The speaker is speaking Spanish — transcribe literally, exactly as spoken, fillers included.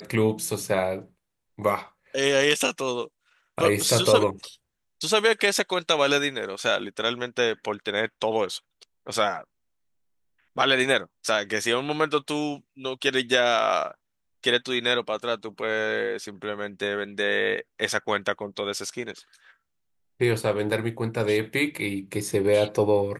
clubs, o sea, va, Eh, ahí está todo. Pero, ahí está ¿tú sabes, todo. tú sabías que esa cuenta vale dinero? O sea, literalmente por tener todo eso. O sea, vale dinero. O sea, que si en un momento tú no quieres ya, quieres tu dinero para atrás, tú puedes simplemente vender esa cuenta con todas esas skins. Sí, o sea, vender mi cuenta de Epic y que se vea todo